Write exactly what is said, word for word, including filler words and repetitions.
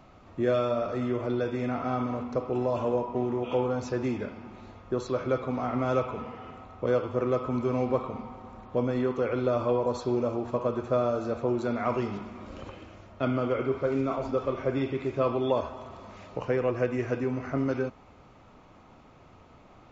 يا أيها الذين آمنوا اتقوا الله وقولوا قولا سديدا يصلح لكم أعمالكم ويغفر لكم ذنوبكم ومن يطع الله ورسوله فقد فاز فوزا عظيما. أما بعد، فإن أصدق الحديث كتاب الله، وخير الهدي هدي محمد